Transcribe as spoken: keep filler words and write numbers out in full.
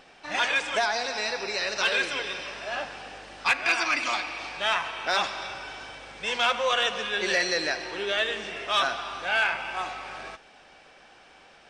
അയാളെ നേരെ പിടി. അയാൾ അഡ്രസ് പഠിക്കോ? നീ മാപ്പ് പറയത്തില്ല. ഇല്ല ഇല്ല ഇല്ല. ഒരു കാര്യം